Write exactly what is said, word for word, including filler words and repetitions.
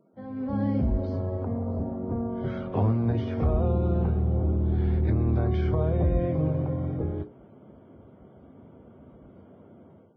Und ich fall in dein Schweigen.